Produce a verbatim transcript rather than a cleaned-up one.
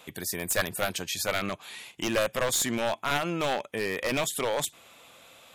I presidenziali in Francia ci saranno il prossimo anno. Eh, è nostro ospite